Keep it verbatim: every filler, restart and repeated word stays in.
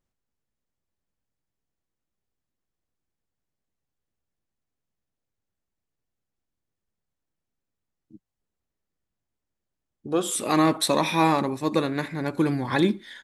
بص، انا بصراحه انا بفضل ان احنا ناكل ام علي،